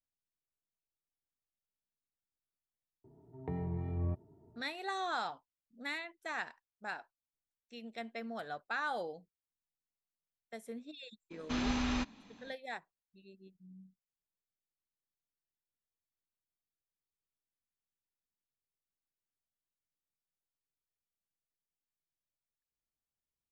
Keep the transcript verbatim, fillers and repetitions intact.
ไม่หรอกน่าจะแบบกินกันไปหมดแล้วเป้าแต่ฉันหิวฉันก็เลยอยากกิน